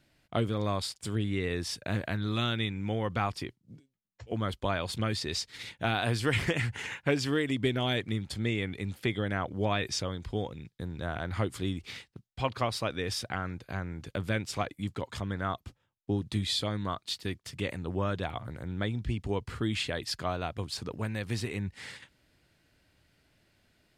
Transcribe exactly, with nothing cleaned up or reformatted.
over the last three years and, and learning more about it almost by osmosis uh, has re- has really been eye-opening to me in, in figuring out why it's so important. And uh, and hopefully podcasts like this and and events like you've got coming up will do so much to, to getting the word out and, and making people appreciate Skylab so that when they're visiting